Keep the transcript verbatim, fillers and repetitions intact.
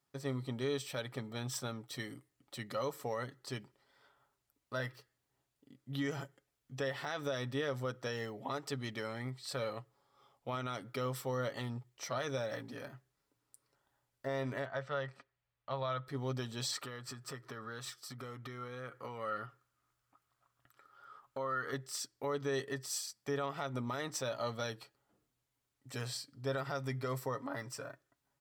The thing we can do is try to convince them to to go for it. To like you, they have the idea of what they want to be doing, so why not go for it and try that idea? And I feel like a lot of people, they're just scared to take the risk to go do it, or or it's or they it's they don't have the mindset of like just they don't have the go for it mindset.